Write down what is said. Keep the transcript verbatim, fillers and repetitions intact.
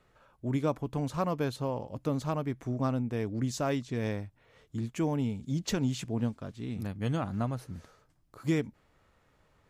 우리가 보통 산업에서 어떤 산업이 부흥하는데 우리 사이즈의 일조 원이 이천이십오 년까지. 네, 몇 년 안 남았습니다. 그게